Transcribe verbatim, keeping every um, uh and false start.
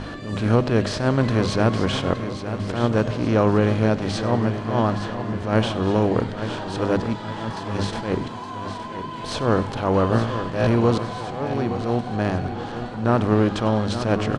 Don Quixote examined his adversary and found that he already had his helmet on and visor lowered, so that he could see his face. Observed, however, that he was a surly built man, not very tall in stature.